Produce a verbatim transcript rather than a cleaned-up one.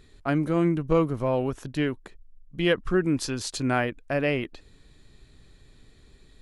I'm going to Bougival with the Duke. Be at Prudence's tonight at eight.